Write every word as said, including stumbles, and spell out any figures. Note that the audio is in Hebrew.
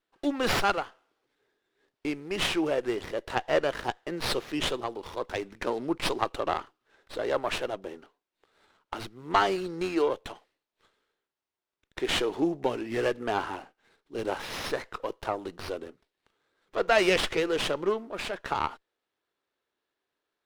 ומסרה. אם מישהו העריך את הערך האינסופי של הלוחות, ההתגלמות של התורה, זה היה משה רבנו. אז מה הניע אותו? כשהוא ירד מההר, לרסק אותה לגזרים. ודאי יש כאלה שאמרו, משה כעס.